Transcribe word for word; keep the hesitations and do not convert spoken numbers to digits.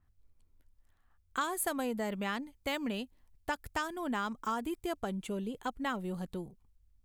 આ સમય દરમિયાન તેમણે તખ્તાનું નામ આદિત્ય પંચોલી અપનાવ્યું હતું.